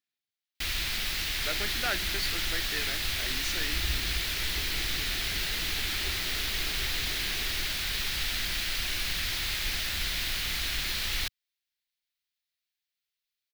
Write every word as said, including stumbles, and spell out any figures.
da quantidade de pessoas que vai ter, né? É isso aí.